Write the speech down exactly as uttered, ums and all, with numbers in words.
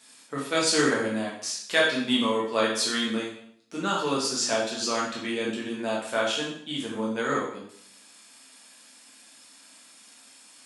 Professor Aronnax, Captain Nemo replied serenely. The Nautilus's hatches aren't to be entered in that fashion, even when they're open.